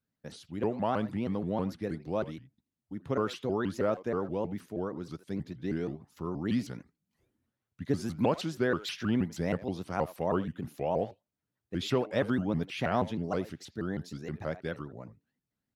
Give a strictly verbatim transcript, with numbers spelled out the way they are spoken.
Yes, we don't mind being the ones getting bloodied. We put our stories out there well before it was a thing to do for a reason. Because as much as they're extreme examples of how far you can fall, they show everyone that challenging life experiences impact everyone.